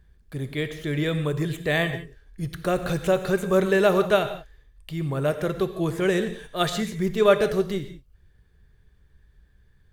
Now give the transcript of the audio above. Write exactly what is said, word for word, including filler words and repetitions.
Cricket स्टेडियममधील stand इतका खचाखच भरलेला होता की मला तर तो कोसळेल अशीच भीती वाटत होती.